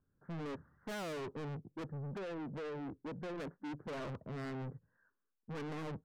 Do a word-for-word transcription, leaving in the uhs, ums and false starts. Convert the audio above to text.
from this show in with very, very, with very much detail, and we're now